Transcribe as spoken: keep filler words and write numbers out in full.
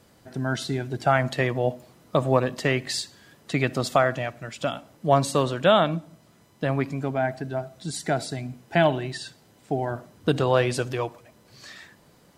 at the mercy of the timetable of what it takes to get those fire dampeners done. Once those are done, then we can go back to d- discussing penalties for the delays of the opening.